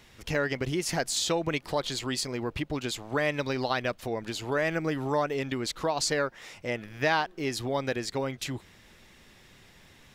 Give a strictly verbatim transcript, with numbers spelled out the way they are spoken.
Kerrigan, but he's had so many clutches recently where people just randomly line up for him, just randomly run into his crosshair, and that is one that is going to